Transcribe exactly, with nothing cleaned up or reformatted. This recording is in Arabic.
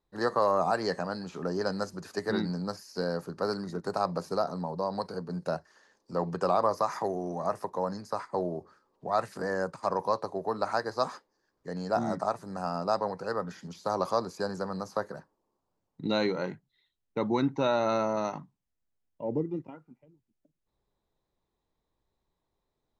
لياقة عالية كمان مش قليلة. الناس بتفتكر ان امم. الناس في البادل مش بتتعب، بس لا، الموضوع متعب. انت لو بتلعبها صح وعارف القوانين صح و... وعارف آه، تحركاتك وكل حاجة صح، يعني لا، امم. تعرف انها لعبة متعبة، مش مش سهلة خالص يعني زي ما الناس فاكرة. ايوه ايوه. طب وانت، هو برضه انت عارف الحلو